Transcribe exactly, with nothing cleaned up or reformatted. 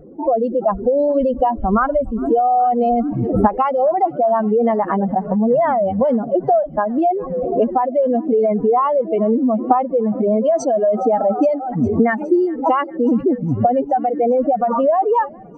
políticas públicas, tomar decisiones, sacar obras que hagan bien a, la, a nuestras comunidades. Bueno, esto también es parte de nuestra identidad, el peronismo es parte de nuestra identidad, yo lo decía recién, nací casi con esta pertenencia partidaria.